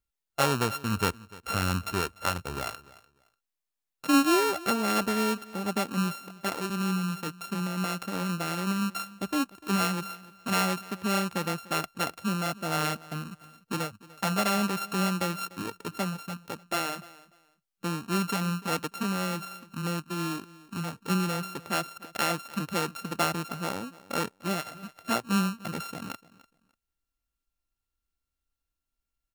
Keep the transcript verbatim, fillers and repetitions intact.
All of those things that play into it out of the rock. Can you elaborate a little bit when you, about what you mean when you say tumor microenvironment? I think, you know, when I was preparing for this, that, that came up a lot, and, you know, and what I understand is it's almost like the, the, the region where the tumor is may be, you know, immunosuppressed as compared to the body as a whole, or, yeah, help me understand that.